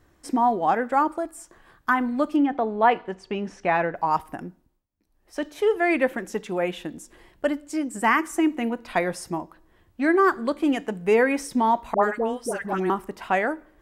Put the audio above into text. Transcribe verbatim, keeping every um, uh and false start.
Small water droplets, I'm looking at the light that's being scattered off them. So two very different situations, but it's the exact same thing with tire smoke. You're not looking at the very small particles that are coming off the tire,